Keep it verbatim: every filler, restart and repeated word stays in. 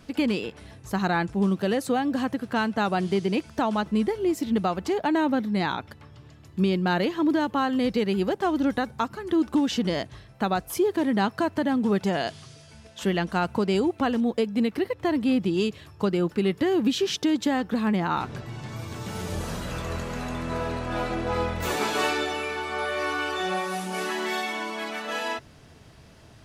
කෙනේ. සහරාන් පුහුණු කළ ස්වයංඝාතක කාන්තාවන් දෙදෙනෙක් තවමත් නිදැල්ලී සිටින බවට අනාවරණයක්. මියන්මාරයේ හමුදා පාලනයට එරෙහිව තවදුරටත් අඛණ්ඩ උද්ඝෝෂණ තවත් සිය ගණනක් අත්අඩංගුවට. ශ්‍රී ලංකා කොදෙව් පළමු එක්දින ක්‍රිකට් තරගයේදී කොදෙව් පිළට විශිෂ්ට ජයග්‍රහණයක්.